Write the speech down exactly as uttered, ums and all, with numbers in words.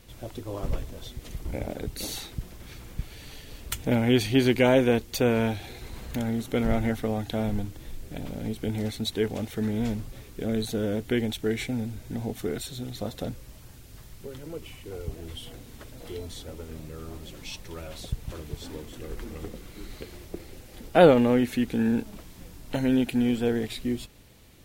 have to go out like this. Yeah, it's. You know, he's he's a guy that uh, you know, he's been around here for a long time, and uh, he's been here since day one for me, and you know he's a big inspiration, and you know, hopefully this isn't his last time. Well, how much uh, was Game Seven and nerves or stress part of the slow start? I don't know if you can. I mean, you can use every excuse.